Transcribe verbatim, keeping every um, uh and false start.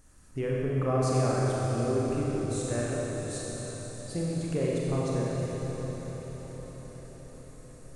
The open glassy eyes with the lowered pupils stared upwards, seeming to gaze past everything.